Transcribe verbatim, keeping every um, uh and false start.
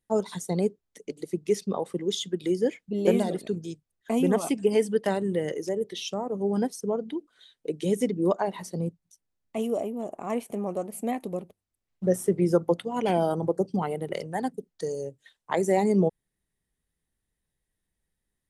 والحسنات اللي في الجسم او في الوش بالليزر، ده اللي بالليزر. عرفته جديد. بنفس ايوه الجهاز بتاع ال- ازالة الشعر، هو نفس برضو الجهاز اللي بيوقع الحسنات، ايوه ايوه عرفت الموضوع ده، سمعته برضه. بس بيظبطوه على نبضات معينة. لان انا كنت عايزة يعني الموضوع